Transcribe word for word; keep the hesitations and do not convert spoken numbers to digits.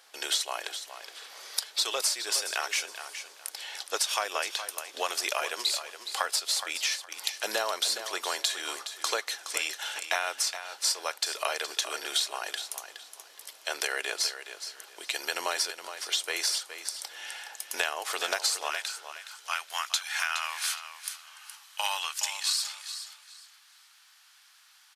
new slide. So let's see this in action. Let's highlight one of the items, parts of speech, and now I'm simply going to click the Add Selected Item to a New Slide. And there it is. We can minimize it for space. Now, for the next slide, I want to have all of these